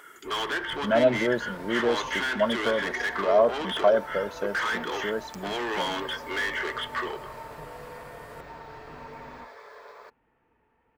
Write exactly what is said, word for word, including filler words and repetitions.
Managers and readers should monitor this throughout the entire process to ensure smooth changes.